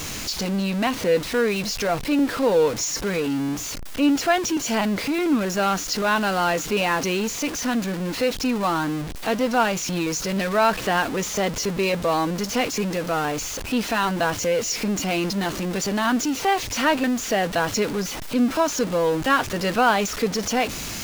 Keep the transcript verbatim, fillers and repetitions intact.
A new method for eavesdropping court screens. In twenty ten, Kuhn was asked to analyze the A D six fifty-one, a device used in Iraq that was said to be a bomb-detecting device. He found that it contained nothing but an anti-theft tag and said that it was impossible that the device could detect